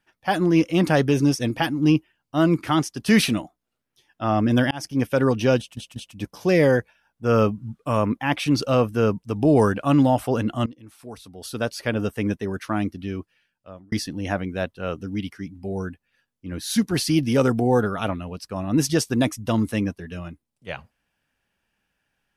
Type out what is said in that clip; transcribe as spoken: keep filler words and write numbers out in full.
patently anti-business and patently unconstitutional. Um, and they're asking a federal judge to, to, to declare the um, actions of the, the board unlawful and unenforceable. So that's kind of the thing that they were trying to do um, recently, having that uh, the Reedy Creek board, you know, supersede the other board, or I don't know what's going on. This is just the next dumb thing that they're doing. Yeah.